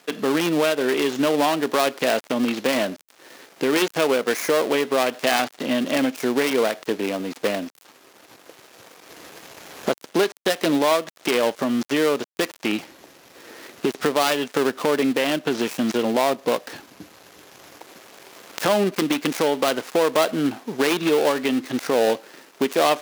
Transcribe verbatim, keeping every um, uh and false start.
that marine weather is no longer broadcast on these bands. There is, however, shortwave broadcast and amateur radio activity on these bands. A split-second log scale from zero to sixty is provided for recording band positions in a logbook. Tone can be controlled by the four-button radio organ control, which offers